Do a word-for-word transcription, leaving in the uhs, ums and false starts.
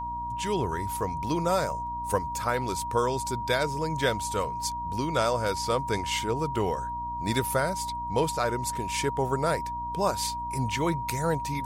Jewelry from Blue Nile. From timeless pearls to dazzling gemstones, Blue Nile has something she'll adore. Need it fast? Most items can ship overnight. Plus, enjoy guaranteed